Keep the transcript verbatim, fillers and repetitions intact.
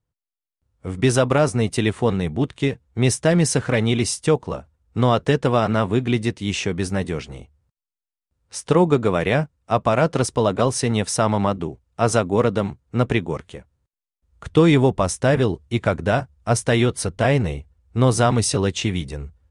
В безобразной телефонной будке местами сохранились стекла, но от этого она выглядит еще безнадежней. Строго говоря, аппарат располагался не в самом аду, а за городом, на пригорке. Кто его поставил и когда, остается тайной, но замысел очевиден.